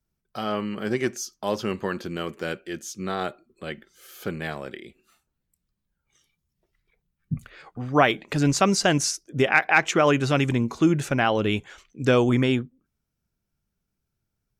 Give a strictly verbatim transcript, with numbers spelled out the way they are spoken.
Um, I think it's also important to note that it's not like finality. Right, because in some sense, the a- actuality does not even include finality, though we may